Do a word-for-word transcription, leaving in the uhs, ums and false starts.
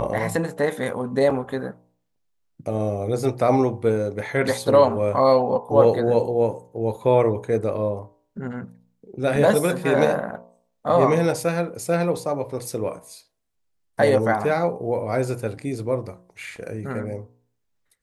بحيث اه ان انت تافه قدامه كده. اه لازم تعامله ب- بحرص باحترام، و اه، و... ووقار و... كده. و... وقار وكده اه. مم. لا هي خلي بس ف بالك، هي م... هي اه، مهنة سهل سهلة وصعبة في نفس الوقت. يعني ايوه فعلا. ممتعة و- وعايزة تركيز برضك، مش أي مم. كلام.